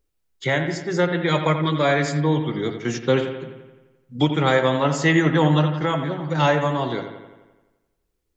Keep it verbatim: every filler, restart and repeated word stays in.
Kendisi de zaten bir apartman dairesinde oturuyor. Çocukları bu tür hayvanları seviyor diye onları kıramıyor ve hayvanı alıyor.